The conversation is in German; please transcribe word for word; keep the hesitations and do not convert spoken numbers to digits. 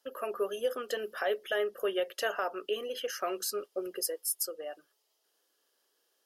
konkurrierenden Pipeline-Projekte haben ähnliche Chancen, umgesetzt zu werden.